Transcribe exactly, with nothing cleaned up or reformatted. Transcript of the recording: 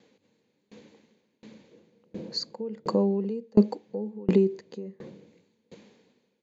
сколько улиток у улитки